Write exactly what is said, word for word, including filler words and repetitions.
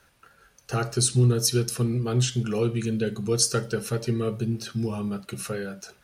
Tag des Monats wird von manchen Gläubigen der Geburtstag der Fatima bint Muhammad gefeiert.